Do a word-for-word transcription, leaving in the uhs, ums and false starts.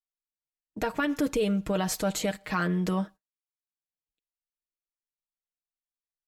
Da quanto tempo la sto cercando?